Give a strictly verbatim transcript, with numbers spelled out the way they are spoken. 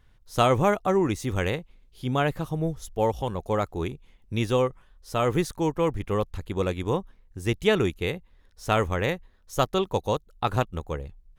Server আৰু ৰিচিভাৰে সীমাৰেখাসমূহ স্পৰ্শ নকৰাকৈ নিজৰ ছাৰ্ভিচ ক'ৰ্টৰ ভিতৰত থাকিব লাগিব যেতিয়ালৈকে ছাৰ্ভাৰে শ্বাটলককত আঘাত নকৰে।